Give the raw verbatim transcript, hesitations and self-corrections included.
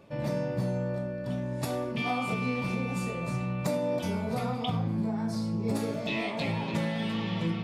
Most of your kisses, the one on my skin.